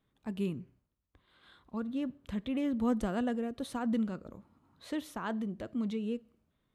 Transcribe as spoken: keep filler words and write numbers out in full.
Again. और ये thirty days बहुत ज़्यादा लग रहा है तो सात दिन का करो, सिर्फ सात दिन तक मुझे ये